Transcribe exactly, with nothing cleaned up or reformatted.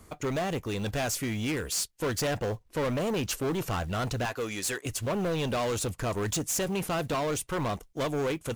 dramatically in the past few years. For example, for a man age forty-five non-tobacco user, it's one million dollars of coverage at seventy-five dollars per month, level rate for